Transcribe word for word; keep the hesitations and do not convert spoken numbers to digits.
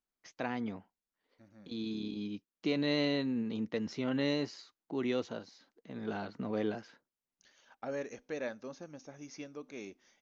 extraño Ujú. y tienen intenciones curiosas en las novelas. A ver, espera, entonces me estás diciendo que